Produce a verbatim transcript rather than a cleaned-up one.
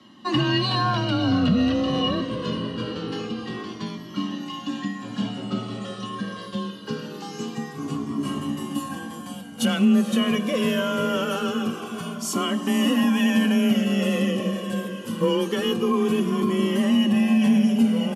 चन्न चढ़ गया साडे वेड़े, हो गए दूर हनेरे।